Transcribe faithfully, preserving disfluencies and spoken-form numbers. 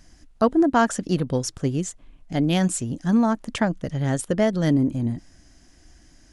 Open the box of eatables, please, and Nancy unlocked the trunk that has the bed linen in it.